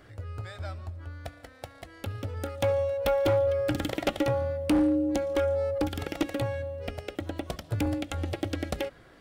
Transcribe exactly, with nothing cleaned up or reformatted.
വേദം